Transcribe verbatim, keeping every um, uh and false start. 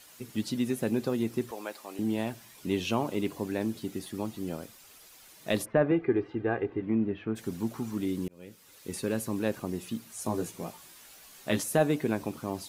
d'utiliser sa notoriété pour mettre en lumière les gens et les problèmes qui étaient souvent ignorés. Elle savait que le sida était l'une des choses que beaucoup voulaient ignorer, et cela semblait être un défi sans espoir. Elle savait que l'incompréhension